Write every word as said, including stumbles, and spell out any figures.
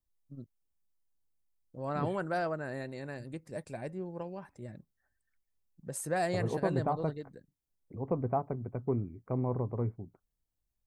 مم. وانا عموما بقى، وانا يعني انا جبت الاكل عادي وروحت يعني. بس بقى طب يعني القطط شغال لي الموضوع ده بتاعتك جدا. القطط بتاعتك بتاكل كم مره دراي فود؟